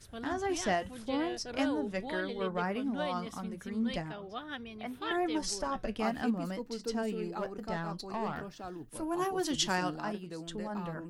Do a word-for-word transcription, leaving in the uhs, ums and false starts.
As I said, Florence and the vicar were riding along on the green downs, and here I must stop again a moment to tell you what the downs are. For when I was a child, I used to wonder,